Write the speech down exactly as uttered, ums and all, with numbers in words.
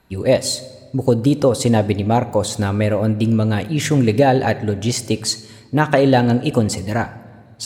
U S. Bukod dito, sinabi ni Marcos na mayroon ding mga isyung legal at logistics na kailangang ikonsidera.